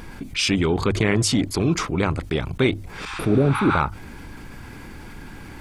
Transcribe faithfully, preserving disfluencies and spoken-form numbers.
石油和天然气总储量的两倍，储量巨大。